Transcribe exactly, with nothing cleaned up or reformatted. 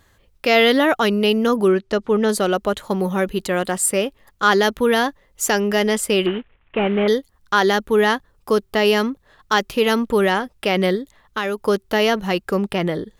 কেৰালাৰ অন্যান্য গুৰুত্বপূৰ্ণ জলপথসমূহৰ ভিতৰত আছে আলাপুড়া চাংগানাছেৰী কেনেল, আলাপুড়া কোট্টায়াম আথিৰাম্পুড়া কেনেল আৰু কোট্টায়াভাইকোম কেনেল।